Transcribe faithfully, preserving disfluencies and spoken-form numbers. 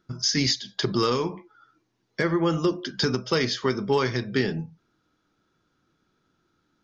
ceased to blow, everyone looked to the place where the boy had been.